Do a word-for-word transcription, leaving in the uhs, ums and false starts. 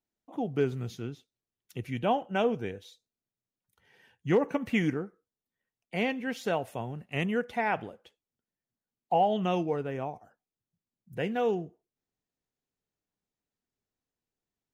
local businesses, if you don't know this, your computer and your cell phone and your tablet all know where they are. They know